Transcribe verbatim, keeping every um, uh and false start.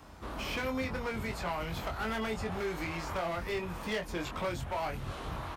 Show me the movie times for animated movies that are in theatres close by.